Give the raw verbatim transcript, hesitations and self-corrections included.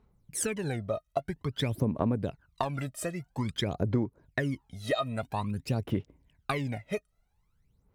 ꯑꯃ꯭ꯔꯤꯠꯁꯔꯗ ꯂꯩꯕ ꯑꯄꯤꯛꯄ ꯆꯥꯐꯝ ꯑꯃꯗ ꯑꯃ꯭ꯔꯤꯠꯁꯔꯤ ꯀꯨꯜꯆꯥ ꯑꯗꯨ ꯑꯩ ꯌꯥꯝꯅ ꯄꯥꯝꯅ ꯆꯥꯈꯤ꯫ ꯑꯩꯅ ꯍꯦꯛ